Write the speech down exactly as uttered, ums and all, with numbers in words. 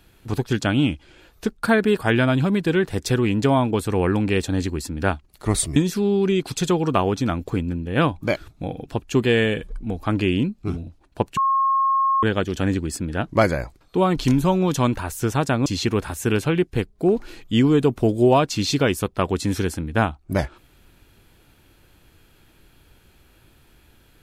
보석실장이 특활비 관련한 혐의들을 대체로 인정한 것으로 언론계에 전해지고 있습니다. 그렇습니다. 진술이 구체적으로 나오진 않고 있는데요. 네. 뭐 법조계 뭐 관계인, 음. 뭐 법조 해가지고 전해지고 있습니다. 맞아요. 또한 김성우 전 다스 사장은 지시로 다스를 설립했고 이후에도 보고와 지시가 있었다고 진술했습니다. 네.